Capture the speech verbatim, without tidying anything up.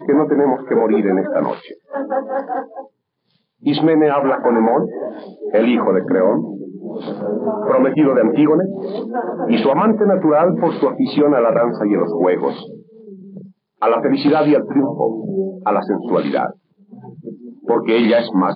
Que no tenemos que morir en esta noche. Ismene habla con Hemón, el hijo de Creón, prometido de Antígone, y su amante natural por su afición a la danza y a los juegos, a la felicidad y al triunfo, a la sensualidad, porque ella es más